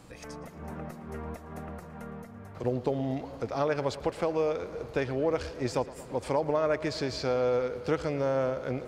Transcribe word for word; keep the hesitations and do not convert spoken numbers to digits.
Rondom het aanleggen van sportvelden tegenwoordig is dat wat vooral belangrijk is, is uh, terug een, uh, een